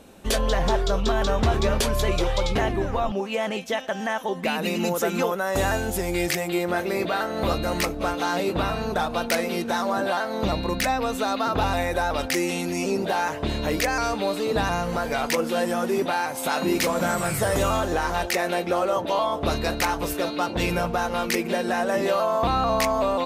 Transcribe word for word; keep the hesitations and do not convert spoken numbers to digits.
Lang lahat naman ang mag-abol sa'yo. Pag nagawa mo yan ay tsaka na ako bibigit sa'yo. Kalimutan mo na yan, sige sige maglibang. Huwag kang magpakaibang, dapat ay itawa lang. Ang problema sa babae dapat tininda. Hayaan mo silang mag-abol sa'yo, diba? Sabi ko naman sa'yo, lahat yan nagloloko. Pagkatapos ka pa kinabang ang bigla lalayo.